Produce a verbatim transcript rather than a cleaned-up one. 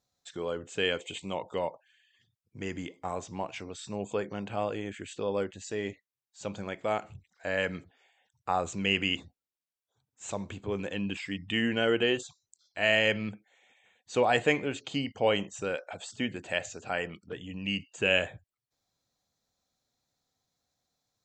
school, I would say. I've just not got maybe as much of a snowflake mentality, if you're still allowed to say something like that, um, as maybe some people in the industry do nowadays. Um, so I think there's key points that have stood the test of time that you need to